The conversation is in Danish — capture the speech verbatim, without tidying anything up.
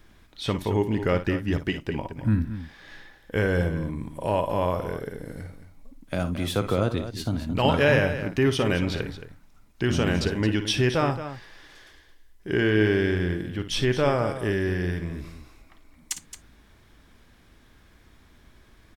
som forhåbentlig gør det, vi har bedt dem om. Mm. Øhm, og, og, ja, om de så gør det, det er sådan en anden. Nå, ja, ja, det er jo sådan en anden sag. Det er jo sådan en anden sag. Men jo tættere, øh, jo tættere, øh,